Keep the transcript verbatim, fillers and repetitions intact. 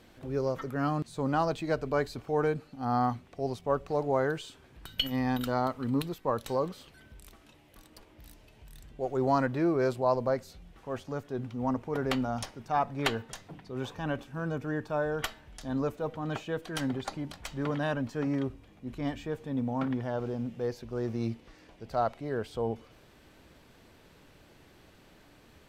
wheel off the ground. So now that you got the bike supported, uh, pull the spark plug wires and uh, remove the spark plugs. What we want to do is, while the bike's of course lifted, we want to put it in the, the top gear. So just kind of turn the rear tire and lift up on the shifter and just keep doing that until you, you can't shift anymore and you have it in basically the, the top gear. So